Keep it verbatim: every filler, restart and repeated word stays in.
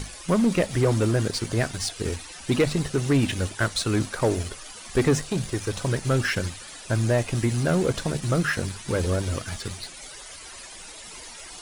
When we get beyond the limits of the atmosphere, we get into the region of absolute cold, because heat is atomic motion, and there can be no atomic motion where there are no atoms.